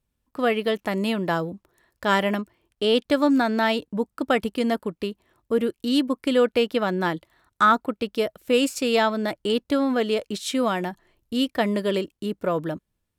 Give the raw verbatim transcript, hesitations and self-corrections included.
വഴികൾ തന്നെയുണ്ടാവും. കാരണം ഏറ്റവും നന്നായി ബുക്ക് പഠിക്കുന്ന കുട്ടി ഒരു ഇ ബുക്കിലോട്ടേക്ക് വന്നാൽ ആ കുട്ടിക്ക് ഫെയ്സ് ചെയ്യാവുന്ന ഏറ്റവും വലിയ ഇഷ്യൂവാണ് ഈ കണ്ണുകളിൽ ഈ പ്രോബ്ലം.